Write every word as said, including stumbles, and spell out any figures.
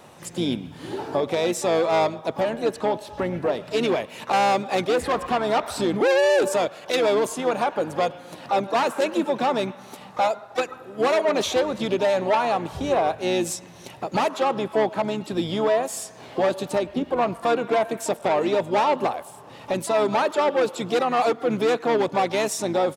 sixteen. Okay, so um, apparently it's called spring break. Anyway, um, and guess what's coming up soon? Woo! So anyway, we'll see what happens. But um, guys, thank you for coming. Uh, but what I want to share with you today and why I'm here is uh, my job before coming to the U S was to take people on photographic safari of wildlife. And so my job was to get on an open vehicle with my guests and go